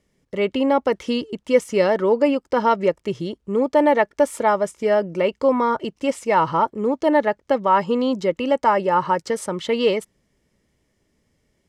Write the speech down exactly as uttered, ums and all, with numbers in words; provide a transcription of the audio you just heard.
रेटिनापथी इत्यस्य रोगयुक्तः व्यक्तिः नूतनरक्तस्रावस्य, ग्लैकोमा इत्यस्याः, नूतनरक्तवाहिनी जटिलतायाः च संशये स्तः।